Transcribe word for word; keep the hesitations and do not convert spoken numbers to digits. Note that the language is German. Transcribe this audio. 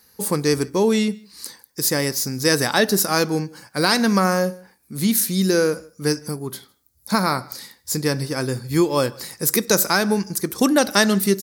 von David Bowie ist ja jetzt ein sehr, sehr altes Album. Alleine mal, wie viele, na gut, haha, sind ja nicht alle, You All. Es gibt das Album, es gibt hunderteinundvierzig